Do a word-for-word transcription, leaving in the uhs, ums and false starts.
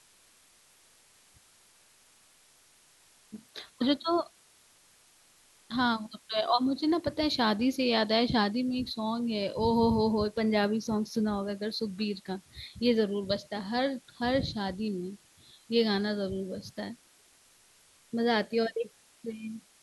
मुझे तो हाँ वो तो है। और मुझे ना पता है, शादी से याद आया, शादी में एक सॉन्ग है, ओ हो हो हो पंजाबी सॉन्ग सुना होगा अगर, सुखबीर का। ये जरूर बजता है हर हर शादी में, ये गाना जरूर बजता है। मजा आती है। और एक